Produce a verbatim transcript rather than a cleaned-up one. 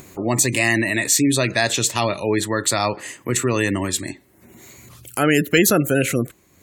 once again, and it seems like that's just how it always works out, which really annoys me. I mean, it's based on finish from